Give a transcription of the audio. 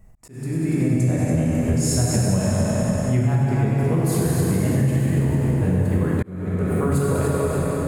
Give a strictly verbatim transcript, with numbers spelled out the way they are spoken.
To do the in technique the second way, you have to get closer to the energy field than if you were doing it the first way.